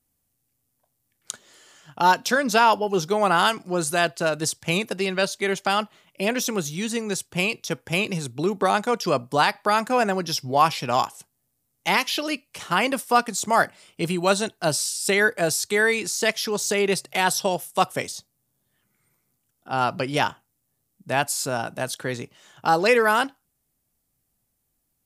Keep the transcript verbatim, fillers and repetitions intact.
Uh, turns out what was going on was that uh, this paint that the investigators found, Anderson was using this paint to paint his blue Bronco to a black Bronco and then would just wash it off. Actually kind of fucking smart if he wasn't a, ser a scary sexual sadist asshole fuckface. Uh, but yeah, that's, uh, that's crazy. Uh, later on,